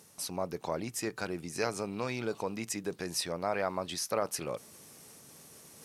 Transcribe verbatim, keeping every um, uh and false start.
asumat de coaliție care vizează noile condiții de pensionare a magistraților.